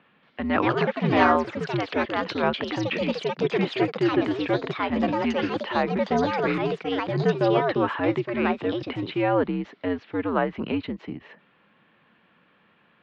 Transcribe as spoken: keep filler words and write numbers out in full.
A network of canals is constructed throughout the country. Restricted to the destructive tendencies of tiger centipedes and develop to a high degree their potentialities as fertilizing agencies.